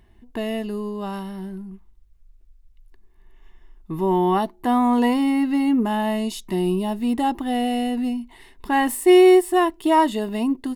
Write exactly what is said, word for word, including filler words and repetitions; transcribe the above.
pelo ar. Voa tão leve, mas tem a vida breve, precisa que haja vento